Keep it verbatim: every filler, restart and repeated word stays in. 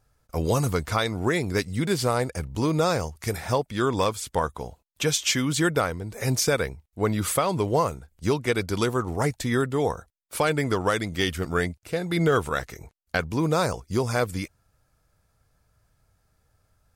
A one-of-a-kind ring that you design at Blue Nile can help your love sparkle. Just choose your diamond and setting. When you found the one, you'll get it delivered right to your door. Finding the right engagement ring can be nerve-wracking. At Blue Nile, you'll have the